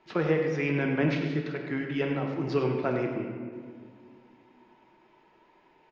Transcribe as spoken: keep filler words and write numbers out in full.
unvorhergesehene menschliche Tragödien auf unserem Planeten.